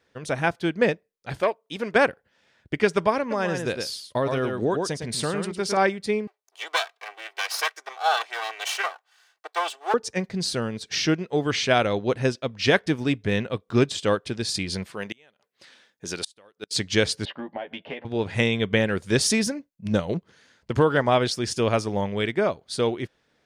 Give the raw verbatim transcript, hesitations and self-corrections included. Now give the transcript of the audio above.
I have to admit, I felt even better. Because the bottom line is this. Are there warts and concerns with this I U team? You bet, and we've dissected them all here on the show. But those warts and concerns shouldn't overshadow what has objectively been a good start to the season for Indiana. Is it a start that suggests this group might be capable of hanging a banner this season? No. The program obviously still has a long way to go. So if